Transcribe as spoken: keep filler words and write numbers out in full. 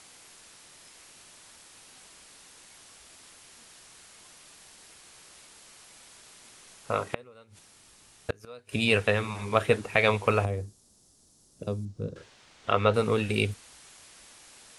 اه حلو ده. ذوقك كبير، فاهم، واخد حاجة من كل حاجة. طب عامة قول لي ايه.